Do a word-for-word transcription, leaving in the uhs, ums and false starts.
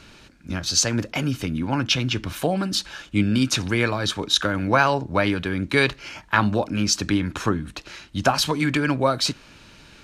You know, it's the same with anything. You want to change your performance, you need to realize what's going well, where you're doing good, and what needs to be improved. That's what you do in a work situation.